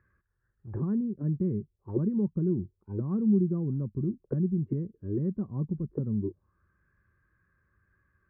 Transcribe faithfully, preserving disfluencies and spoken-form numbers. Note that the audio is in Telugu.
ధాని అంటే వరి మొక్కలు నారుముడిగా ఉన్నప్పుడు కనిపించే లేత ఆకుపచ్చ రంగు.